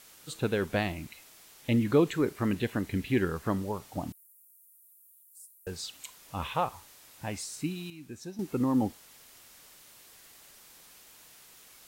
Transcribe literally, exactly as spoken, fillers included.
to their bank, and you go to it from a different computer or from work one, it says, aha, I see this isn't the normal